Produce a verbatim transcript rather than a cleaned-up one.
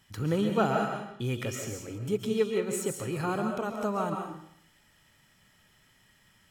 अधुनैव एकस्य वैद्यकीयव्ययस्य परिहारं प्राप्तवान्।